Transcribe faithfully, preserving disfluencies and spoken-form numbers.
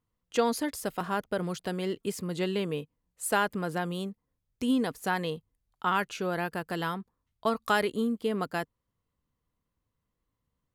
چونسٹھ صفحات پر مشتمل اس مجلے میں سات مضامین، تین افسانے، آٹھ شعرا کا کلام اور قارئین کے مکاتیب